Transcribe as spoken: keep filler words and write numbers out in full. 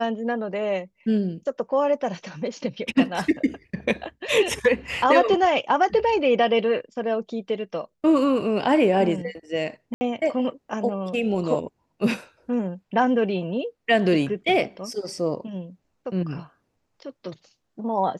感じなので、うん。ちょっと壊れたら試してみようかな。それ、でも、慌てない、慌てないでいられる、それを聞いてると。うんうんうん、ありあり、全うん。然。ね、で、この、あ大きの、いものこ、をうん、ランドリーにランドリー行行くってこって、とそうそううん。そっう。うん。か。ちょっと、もう